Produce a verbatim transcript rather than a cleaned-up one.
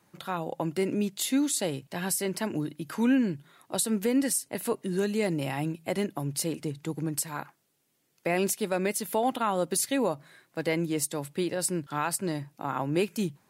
om den MeToo-sag, der har sendt ham ud i kulden, og som ventes at få yderligere næring af den omtalte dokumentar. Berlingske var med til foredraget og beskriver, hvordan Jesdorf Petersen, rasende og afmægtig,